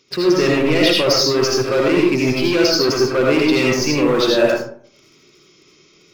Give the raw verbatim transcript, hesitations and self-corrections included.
تو زندگیش با سوء استفاده فیزیکی یا سوء استفاده جنسی مواجه است.